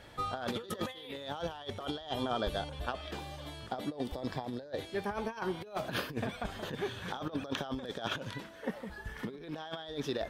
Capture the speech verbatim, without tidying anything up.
อ่านี่คือจะเนี่ยเขาถ่ายตอนแรกเนาะเลยกะครับอัพลงตอนคำเลยจะทำท่าอีกก็อัพลงตอนคำเลยกะมือขึ้นท้ายไม้ยังสีแดด